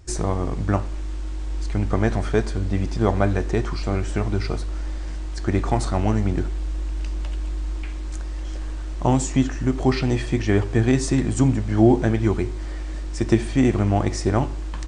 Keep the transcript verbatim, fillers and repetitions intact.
blanc. Ce qui va nous permettre en fait d'éviter d'avoir mal la tête ou ce genre de choses. Parce que l'écran sera moins lumineux. Ensuite, le prochain effet que j'avais repéré, c'est le zoom du bureau amélioré. Cet effet est vraiment excellent.